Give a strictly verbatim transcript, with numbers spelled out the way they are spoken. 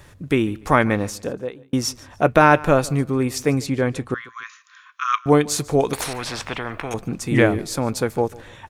be Prime Minister, that he's a bad person who believes things you don't agree with, uh, won't support the causes that are important to you, yeah. so on and so forth.